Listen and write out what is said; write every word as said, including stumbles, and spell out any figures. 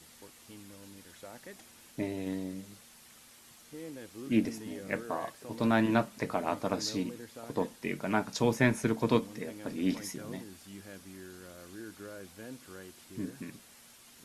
fourteen millimeter socket. えー、いいですね。やっぱ大人になってから新しいことっていうか、なんか挑戦することってやっぱりいいですよね。うんうん